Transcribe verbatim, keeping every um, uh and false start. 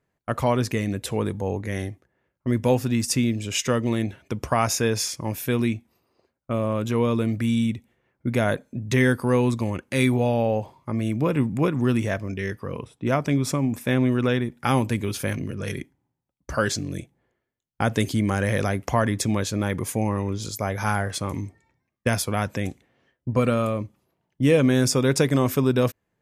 I call this game the toilet bowl game. I mean, both of these teams are struggling. The process on Philly, uh, Joel Embiid. We got Derrick Rose going AWOL. I mean, what what really happened to Derrick Rose? Do y'all think it was something family related? I don't think it was family related, personally. I think he might have had like partied too much the night before and was just like high or something. That's what I think. But uh, yeah, man. So they're taking on Philadelphia.